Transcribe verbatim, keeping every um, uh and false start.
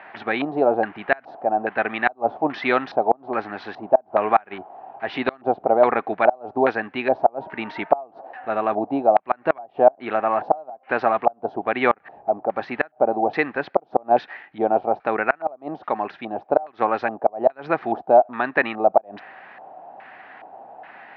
els veïns i les entitats que n'han determinat les funcions segons les necessitats del barri. Així doncs, es preveu recuperar les dues antigues sales principals, la de la botiga a la planta baixa i la de la sala d'actes a la planta superior, amb capacitat per a dues-centes persones i on es restauraran elements com els finestrals o les encavallades de fusta, mantenint l'aparença.